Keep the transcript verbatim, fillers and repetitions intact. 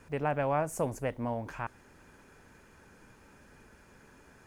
เดดไลน์แปลว่าส่งสิบเอ็ดโมงค่ะ